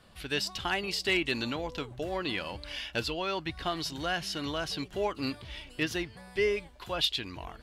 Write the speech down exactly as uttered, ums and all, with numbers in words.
for this tiny state in the north of Borneo as oil becomes less and less important is a big question mark.